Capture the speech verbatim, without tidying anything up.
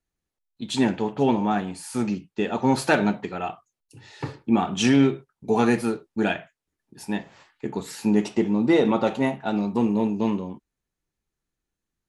いちねんと党の前に過ぎて、あ、このスタイルになってから、今じゅうごかげつぐらいですね。結構進んできているので、またね、あのどんどんどんどん